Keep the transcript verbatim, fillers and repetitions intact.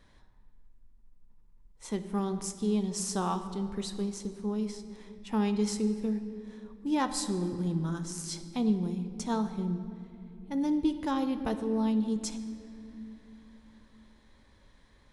said Vronsky in a soft and persuasive voice, trying to soothe her. We absolutely must. Anyway, tell him, and then be guided by the line he takes.